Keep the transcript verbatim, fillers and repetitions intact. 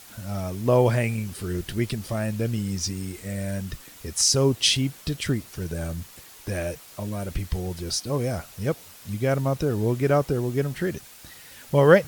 uh, low-hanging fruit. We can find them easy, and it's so cheap to treat for them that a lot of people will just, oh yeah, yep, you got them out there. We'll get out there. We'll get them treated. Well, right